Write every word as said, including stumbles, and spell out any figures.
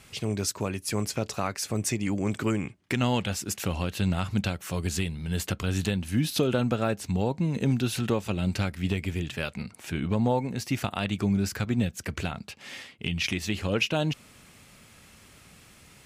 des Koalitionsvertrags von C D U und Grünen. Genau, das ist für heute Nachmittag vorgesehen. Ministerpräsident Wüst soll dann bereits morgen im Düsseldorfer Landtag wiedergewählt werden. Für übermorgen ist die Vereidigung des Kabinetts geplant. In Schleswig-Holstein